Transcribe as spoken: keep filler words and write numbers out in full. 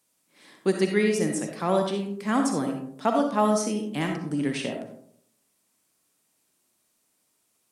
with degrees in psychology, counseling, public policy, and leadership.